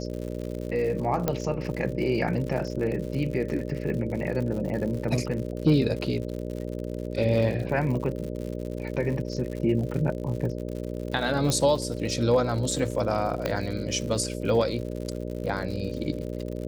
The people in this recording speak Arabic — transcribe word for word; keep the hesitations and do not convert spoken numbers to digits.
آه، معدل صرفك قد ايه؟ يعني انت اصل دي بتفرق من بني ادم لبني ادم. انت ممكن اكيد اكيد آه فاهم، ممكن تحتاج انت تصرف كتير، ممكن لا، وهكذا. يعني انا متوسط، مش اللي هو انا مسرف ولا يعني مش بصرف، اللي هو ايه يعني